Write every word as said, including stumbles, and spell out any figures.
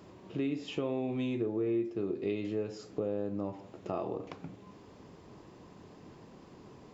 Please show me the way to Asia Square North Tower.